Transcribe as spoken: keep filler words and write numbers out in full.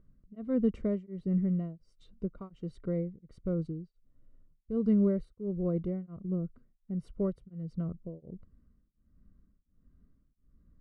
Never the treasures in her nest the cautious grave exposes, building where schoolboy dare not look, and sportsman is not bold.